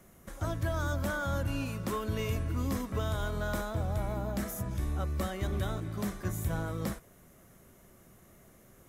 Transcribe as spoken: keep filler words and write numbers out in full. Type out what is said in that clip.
Ada hari boleh ku balas apa yang nak ku kesal.